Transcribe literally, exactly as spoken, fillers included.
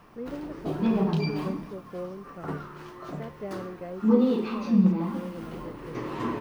Leaving the farm, we went to a fallen tree, sat down and gazed at the shadows of the